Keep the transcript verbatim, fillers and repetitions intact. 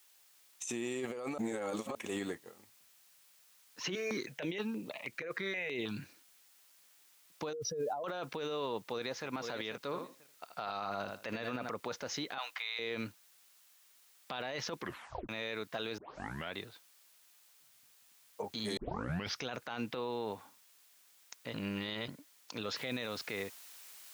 Sí, pero no, mira, lo fue increíble, cabrón. Sí, también creo que puedo ser, ahora puedo, podría ser más abierto a tener una propuesta así, aunque para eso tener tal vez varios. Okay. Y mezclar tanto en los géneros que